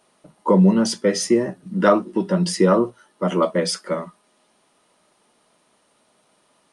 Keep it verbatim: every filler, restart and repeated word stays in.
Com una espècie d'alt potencial per la pesca.